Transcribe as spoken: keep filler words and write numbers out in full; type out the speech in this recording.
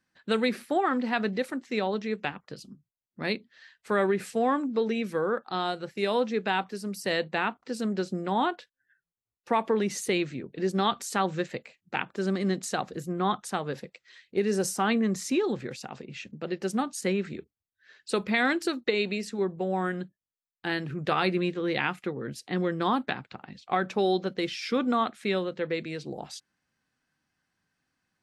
The Reformed have a different theology of baptism, right? For a Reformed believer, uh, the theology of baptism said baptism does not properly save you. It is not salvific. Baptism in itself is not salvific. It is a sign and seal of your salvation, but it does not save you. So parents of babies who were born and who died immediately afterwards and were not baptized are told that they should not feel that their baby is lost.